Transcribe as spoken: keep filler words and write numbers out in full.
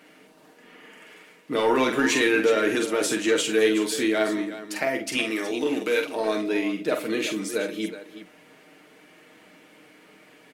No, really appreciated uh, his message yesterday. You'll see I'm tag teaming a little bit on the definitions that he